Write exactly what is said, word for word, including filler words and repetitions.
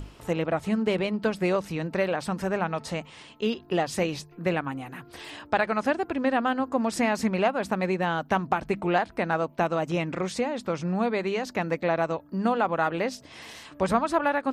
celebración de eventos de ocio entre las once de la noche y las seis de la mañana. Para conocer de primera mano cómo se ha asimilado esta medida tan particular que han adoptado allí en Rusia, estos nueve días que han declarado no laborables, pues vamos a hablar a